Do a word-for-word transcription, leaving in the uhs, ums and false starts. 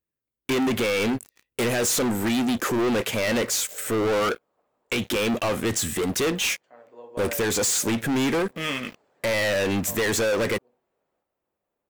in the game. It has some really cool mechanics for a game of its vintage. Like, there's a sleep meter, mm. and there's a like a